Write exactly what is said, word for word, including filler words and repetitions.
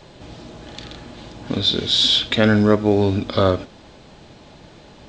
What is this? Canon Rebel uh,